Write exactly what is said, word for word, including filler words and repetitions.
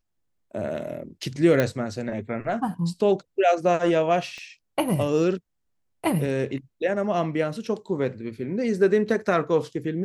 e, kilitliyor resmen seni ekrana. Hı hı. Stalker biraz daha yavaş, Evet, ağır, evet. e, ilerleyen ama ambiyansı çok kuvvetli bir filmdi. İzlediğim tek Tarkovski filmi